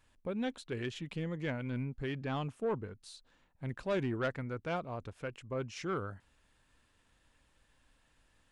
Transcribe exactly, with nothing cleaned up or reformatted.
But next day she came again and paid down four bits, and Clytie reckoned that that ought to fetch Bud sure.